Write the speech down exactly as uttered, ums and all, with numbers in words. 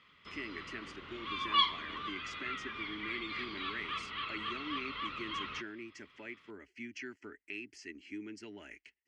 King attempts to build his empire at the expense of the remaining human race. A young ape begins a journey to fight for a future for apes and humans alike.